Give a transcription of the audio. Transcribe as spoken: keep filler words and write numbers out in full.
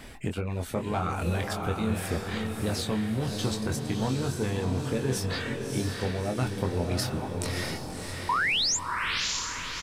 y reconocer la, la experiencia. Ya son muchos testimonios de mujeres incomodadas por lo mismo.